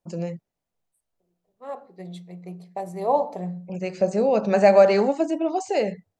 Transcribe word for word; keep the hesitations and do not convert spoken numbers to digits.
né? Rápido, a gente vai ter que fazer outra? Vou ter que fazer outro, mas agora eu vou fazer pra você.